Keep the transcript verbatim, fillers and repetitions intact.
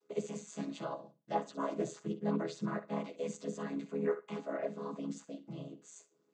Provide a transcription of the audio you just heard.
is essential. That's why the Sleep Number smart bed is designed for your ever-evolving sleep needs.